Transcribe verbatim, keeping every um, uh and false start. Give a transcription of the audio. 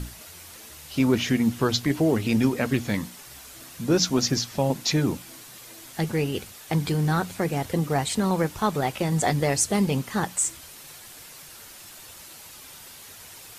He was shooting first before he knew everything. This was his fault too. Agreed, and do not forget congressional Republicans and their spending cuts.